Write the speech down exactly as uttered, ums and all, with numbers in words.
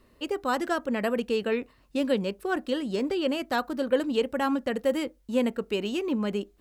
இந்த பாதுகாப்பு நடவடிக்கைகள் எங்கள் நெட்வொர்க்கில் எந்த இணையத் தாக்குதல்களும் ஏற்படாமல் தடுத்தது எனக்கு பெரிய நிம்மதி.